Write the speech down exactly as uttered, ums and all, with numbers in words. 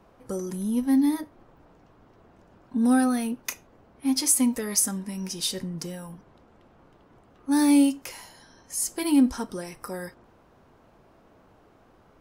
believe in it. More like, I just think there are some things you shouldn't do. Like spitting in public or